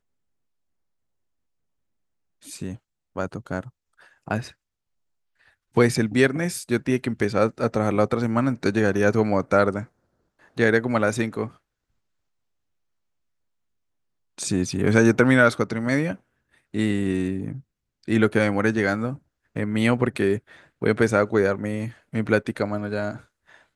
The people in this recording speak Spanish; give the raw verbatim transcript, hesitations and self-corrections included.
Sí, va a tocar. Ah, pues el viernes yo tenía que empezar a trabajar la otra semana, entonces llegaría como tarde. Llegaría como a las cinco. Sí, sí. O sea, yo termino a las cuatro y media y, y lo que me demore llegando es mío porque voy a empezar a cuidar mi, mi plática, mano. Ya,